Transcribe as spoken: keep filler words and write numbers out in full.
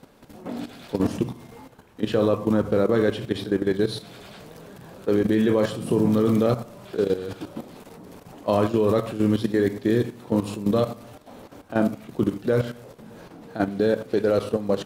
konuştuk. İnşallah bunu hep beraber gerçekleştirebileceğiz. Tabii belli başlı sorunların da e, acil olarak çözülmesi gerektiği konusunda hem kulüpler hem de federasyon başkanı